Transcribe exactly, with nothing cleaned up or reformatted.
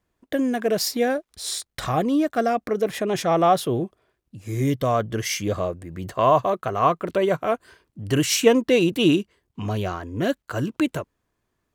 ब्याड्मिण्टन्-नगरस्य स्थानीयकलाप्रदर्शनशालासु एतादृश्यः विविधाः कलाकृतयः दृश्यन्ते इति मया न कल्पितम्।